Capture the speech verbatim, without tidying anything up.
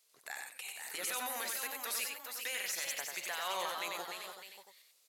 Ja se on mun mielestä tosi perseestä, että pitää olla niinku